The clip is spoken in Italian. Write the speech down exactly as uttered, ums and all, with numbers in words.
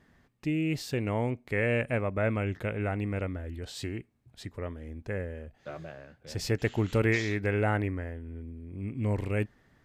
se non che, eh vabbè, ma il, l'anime era meglio. Sì, sicuramente. Vabbè, okay. Se siete cultori dell'anime, non re-